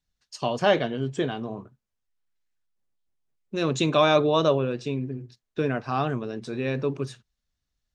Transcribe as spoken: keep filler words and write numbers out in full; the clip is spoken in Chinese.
炒菜感觉是最难弄的，那种进高压锅的或者进炖点汤什么的，直接都不